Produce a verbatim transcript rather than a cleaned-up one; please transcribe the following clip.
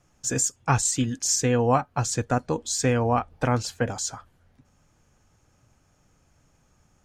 Es acil-CoA acetato-CoA transferasa.